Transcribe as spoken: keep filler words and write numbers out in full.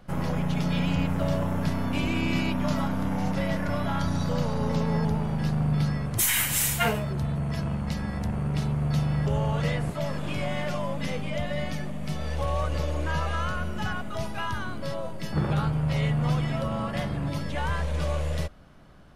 Muy chiquito y yo lo anduve rodando por eso quiero me lleven con una banda tocando. Cante, no llores, muchachos.